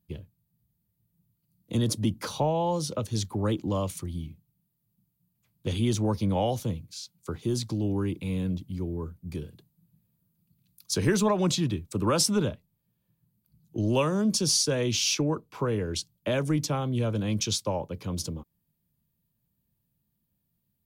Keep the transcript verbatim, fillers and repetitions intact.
Yeah. And it's because of his great love for you that he is working all things for his glory and your good. So here's what I want you to do for the rest of the day. Learn to say short prayers every time you have an anxious thought that comes to mind.